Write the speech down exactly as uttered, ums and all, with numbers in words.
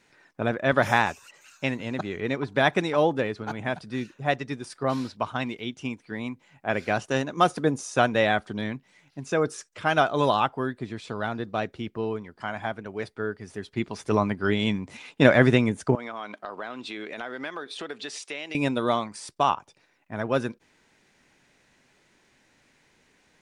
that I've ever had in an interview. And it was back in the old days when we had to do had to do the scrums behind the eighteenth green at Augusta. And it must have been Sunday afternoon. And so it's kind of a little awkward because you're surrounded by people and you're kind of having to whisper because there's people still on the green, and, you know, everything that's going on around you. And I remember sort of just standing in the wrong spot, and I wasn't